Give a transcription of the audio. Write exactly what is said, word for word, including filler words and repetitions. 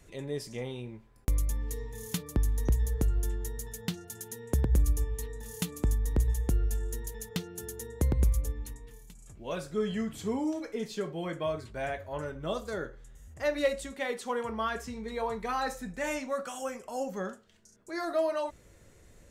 In this game, what's good, YouTube? It's your boy Bugs back on another N B A two K twenty-one My Team video. And guys, today we're going over, we are going over